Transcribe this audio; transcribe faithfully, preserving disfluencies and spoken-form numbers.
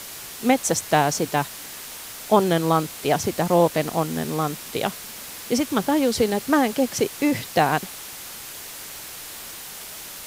metsästää sitä onnenlanttia, sitä Roopen onnenlanttia. Ja sitten mä tajusin, että mä en keksi yhtään